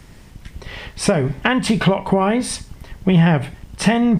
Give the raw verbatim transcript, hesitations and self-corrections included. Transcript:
So anti-clockwise we have ten